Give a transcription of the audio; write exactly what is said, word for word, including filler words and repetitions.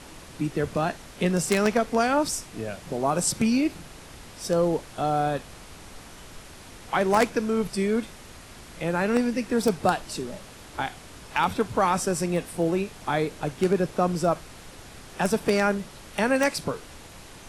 beat their butt in the Stanley Cup playoffs. Yeah. With a lot of speed. So, uh, I like the move, dude, and I don't even think there's a but to it. I, after processing it fully, I, I give it a thumbs up as a fan and an expert.